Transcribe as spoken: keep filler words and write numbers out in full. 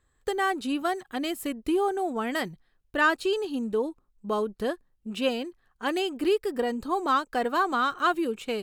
સંતના જીવન અને સિદ્ધિઓનું વર્ણન પ્રાચીન હિન્દુ, બૌદ્ધ, જૈન અને ગ્રીક ગ્રંથોમાં કરવામાં આવ્યું છે.